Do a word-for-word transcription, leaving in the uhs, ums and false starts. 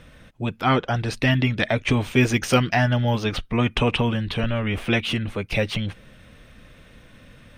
Without understanding the actual physics, some animals exploit total internal reflection for catching.